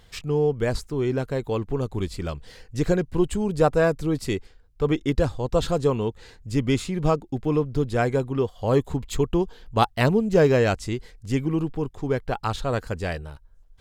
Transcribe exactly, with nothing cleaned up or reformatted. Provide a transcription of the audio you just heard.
উষ্ণ, ব্যস্ত এলাকায় কল্পনা করেছিলাম, যেখানে প্রচুর যাতায়াত রয়েছে, তবে এটা হতাশাজনক যে বেশিরভাগ উপলব্ধ জায়গাগুলো হয় খুব ছোট বা এমন জায়গায় আছে যেগুলোর উপর খুব একটা আশা রাখা যায় না।